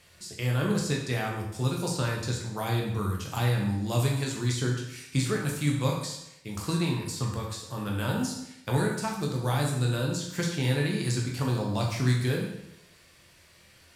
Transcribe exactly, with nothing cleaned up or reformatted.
And I'm going to sit down with political scientist Ryan Burge. I am loving his research. He's written a few books, including some books on the nuns. And we're going to talk about the rise of the nuns. Christianity, is it becoming a luxury good?